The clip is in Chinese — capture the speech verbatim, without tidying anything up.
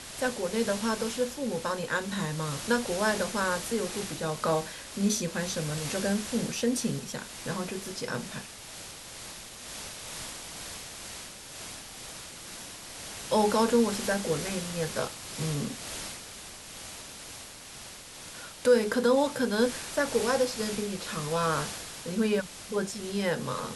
在国内的话都是父母帮你安排嘛，那国外的话自由度比较高，你喜欢什么你就跟父母申请一下，然后就自己安排。哦，高中我是在国内念的，嗯，对，可能我可能在国外的时间比你长啦，因为也有工作经验嘛，